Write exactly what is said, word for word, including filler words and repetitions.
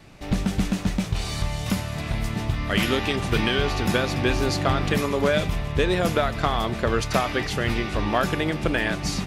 Are you looking for the newest and best business content on the web? Daily Hub dot com covers topics ranging from marketing and finance,